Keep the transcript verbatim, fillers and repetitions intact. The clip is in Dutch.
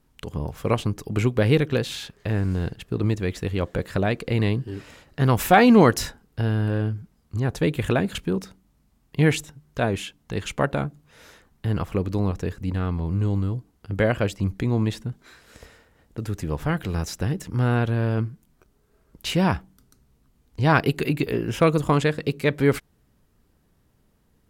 toch wel verrassend op bezoek bij Heracles. En uh, speelde midweeks tegen J P E C gelijk één-één. Ja. En dan Feyenoord. Uh, ja, twee keer gelijk gespeeld. Eerst thuis tegen Sparta. En afgelopen donderdag tegen Dynamo nul nul. Berghuis die een pingel miste. Dat doet hij wel vaker de laatste tijd. Maar uh, tja. Ja, ik, ik, uh, zal ik het gewoon zeggen? Ik heb weer